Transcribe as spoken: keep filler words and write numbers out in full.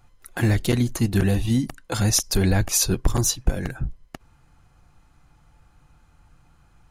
La qualité de la vie reste l'axe principal.